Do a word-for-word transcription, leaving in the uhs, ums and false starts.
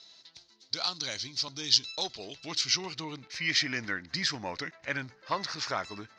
De aandrijving van deze Opel wordt verzorgd door een viercilinder dieselmotor en een handgeschakelde